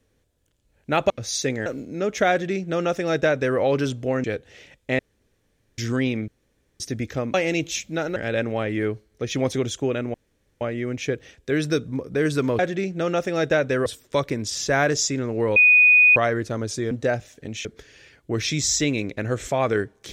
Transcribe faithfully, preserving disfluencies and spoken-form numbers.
Not by a singer. No tragedy, no nothing like that. They were all just born shit. And dream is to become by any ch- not, not at N Y U. Like she wants to go to school at N Y U and shit. There's the there's the most tragedy, no nothing like that. They were fucking saddest scene in the world. I cry every time I see it. Death and shit. Where she's singing and her father